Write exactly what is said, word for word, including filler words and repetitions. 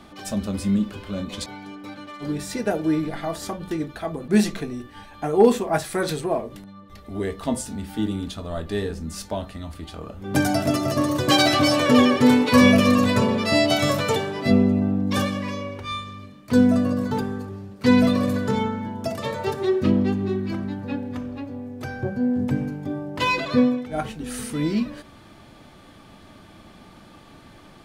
Sometimes you meet people and just... We see that we have something in common musically and also as friends as well. We're constantly feeding each other ideas and sparking off each other. We're actually free.